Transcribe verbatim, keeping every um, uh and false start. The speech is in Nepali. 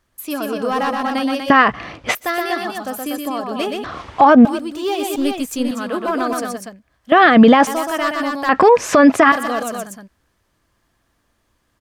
सिंहहरूद्वारा बनाइएका स्थानीय हस्तशिल्पहरूले अद्वितीय स्मृति चिन्हहरू बनाउँछन् र हामीलाई सकारात्मकताको सञ्चार गर्छन्।